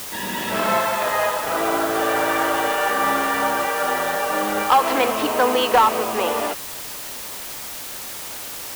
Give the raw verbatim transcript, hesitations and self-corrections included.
Ultimate, keep the League off of me.